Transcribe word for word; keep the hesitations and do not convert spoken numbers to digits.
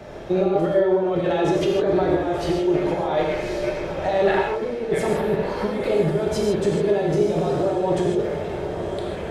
Not very well organized. If you look at my graph, you would cry. And I need something quick and dirty to give an idea about what I want to do.